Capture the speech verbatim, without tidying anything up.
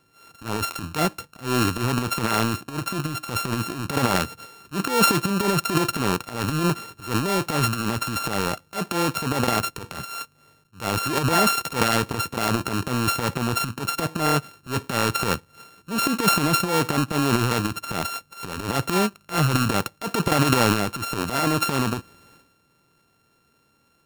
Znalosti dat a jejich vyhodnocování v určitých časových intervalech. Nikoho se tímto nechci dotknout, ale vím, že ne každý na čísla je a to je třeba brát v potaz. Další oblast, která je pro správu kampaní své pomocí podstatná, je péče. Musíte si na svoje kampaně vyhradit čas, sledovat je a hlídat, a to pravidelně, ať už jsou Vánoce nebo